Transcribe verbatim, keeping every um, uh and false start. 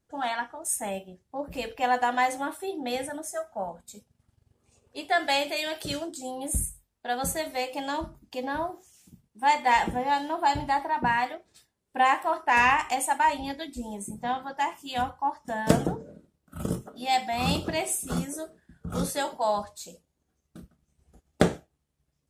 com ela consegue. Por quê? Porque ela dá mais uma firmeza no seu corte. E também tenho aqui um jeans para você ver que não, que não vai dar, vai, não vai me dar trabalho para cortar essa bainha do jeans. Então, eu vou estar aqui, ó, cortando. E é bem preciso o seu corte.